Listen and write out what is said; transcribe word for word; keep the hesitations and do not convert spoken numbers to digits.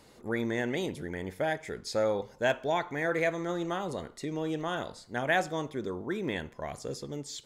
reman means remanufactured. So that block may already have a million miles on it, two million miles. Now it has gone through the reman process of inspecting